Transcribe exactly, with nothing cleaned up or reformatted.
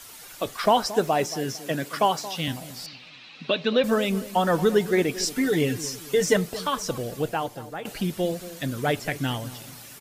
across devices and across channels. But delivering on a really great experience is impossible without the right people and the right technology.